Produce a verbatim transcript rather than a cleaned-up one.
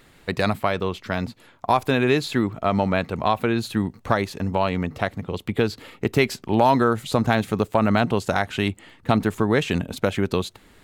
identify those trends. Often it is through uh, momentum. Often it is through price and volume and technicals, because it takes longer sometimes for the fundamentals to actually come to fruition, especially with those